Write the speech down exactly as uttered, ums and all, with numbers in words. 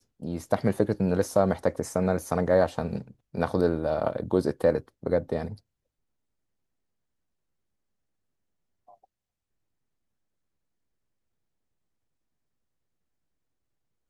يستحمل فكرة ان لسه محتاج تستنى للسنة الجاية عشان ناخد ال- الجزء التالت بجد يعني.